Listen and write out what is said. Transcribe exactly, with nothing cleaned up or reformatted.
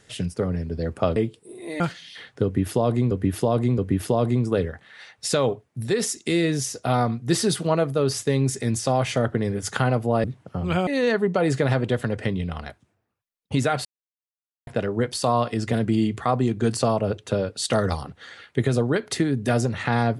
questions thrown into their pub. Like, eh, there'll be flogging, there'll be flogging, there'll be floggings later. So this is um, this is one of those things in saw sharpening that's kind of like um, uh-huh. eh, everybody's going to have a different opinion on it. He's absolutely that a rip saw is going to be probably a good saw to, to start on, because a rip tooth doesn't have